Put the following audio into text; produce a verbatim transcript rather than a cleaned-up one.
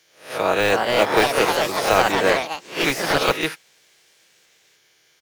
fare da questo responsabile. Qui sono stati